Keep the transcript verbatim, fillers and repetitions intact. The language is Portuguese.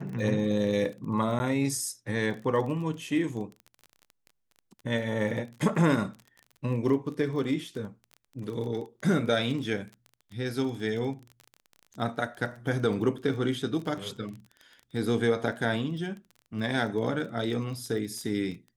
Uhum. É, mas é, por algum motivo é, um grupo terrorista do, da Índia resolveu atacar, perdão, um grupo terrorista do Paquistão resolveu atacar a Índia, né? Agora, aí eu não sei se